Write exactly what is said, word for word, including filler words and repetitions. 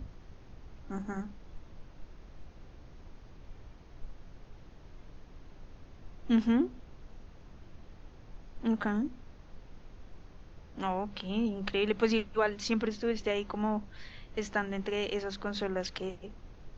Ajá. Ujú. Ok. Ok, increíble. Pues igual siempre estuviste ahí como estando entre esas consolas que